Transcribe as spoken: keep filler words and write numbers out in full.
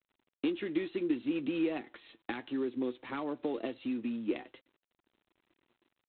Introducing the Z D X, Acura's most powerful S U V yet.